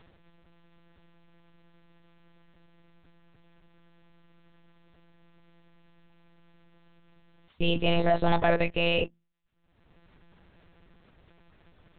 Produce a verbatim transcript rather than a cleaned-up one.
Sí, tienes razón, aparte que